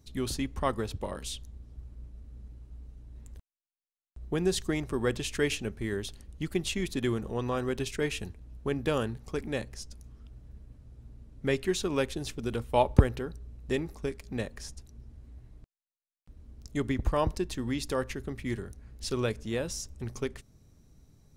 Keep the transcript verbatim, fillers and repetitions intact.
you'll see progress bars. When the screen for registration appears, you can choose to do an online registration. When done, click Next. Make your selections for the default printer, then click Next. You'll be prompted to restart your computer. Select Yes and click